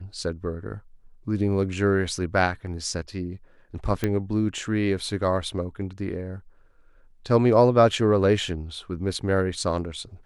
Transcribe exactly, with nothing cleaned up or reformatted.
said Berger, leaning luxuriously back in his settee and puffing a blue tree of cigar smoke into the air. "Tell me all about your relations with Miss Mary Saunderson."